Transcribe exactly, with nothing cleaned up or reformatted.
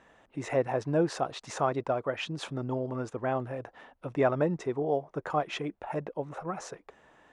His head has no such decided digressions from the normal as the round head of the Alimentive or the kite-shaped head of the Thoracic.